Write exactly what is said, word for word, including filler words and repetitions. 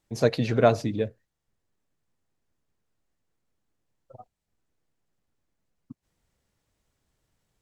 Isso aqui de Brasília.